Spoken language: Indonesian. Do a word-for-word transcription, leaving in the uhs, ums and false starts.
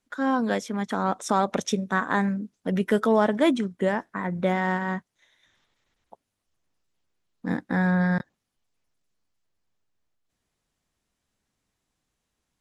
Kak, nggak cuma soal, soal percintaan, lebih ke keluarga juga ada. Heeh.